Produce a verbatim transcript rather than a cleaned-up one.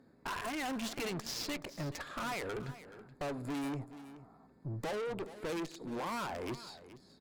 I am just getting sick and tired of the bold-faced lies